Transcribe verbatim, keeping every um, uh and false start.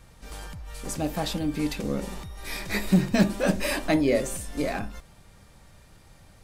It's my fashion and beauty world. And yes, yeah.